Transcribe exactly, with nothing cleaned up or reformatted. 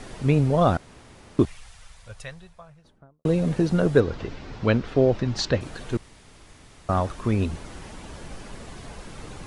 Meanwhile, attended by his family and his nobility, went forth in state to the Queen.